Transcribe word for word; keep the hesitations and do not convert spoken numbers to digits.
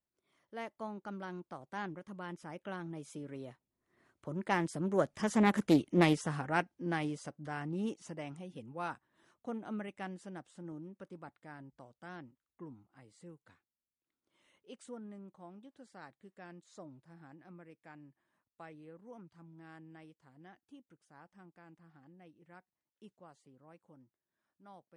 และกองกำลังต่อต้านรัฐบาลสายกลางในซีเรียผลการสำรวจทัศนคติในสหรัฐในสัปดาห์นี้แสดงให้เห็นว่าคนอเมริกันสนับสนุนปฏิบัติการต่อต้านกลุ่มไอซิลค่ะอีกส่วนหนึ่งของยุทธศาสตร์คือการส่งทหารอเมริกันไปร่วมทำงานในฐานะที่ปรึกษาทางการทหารในอิรักอีกกว่าสี่ร้อยคนนอกไป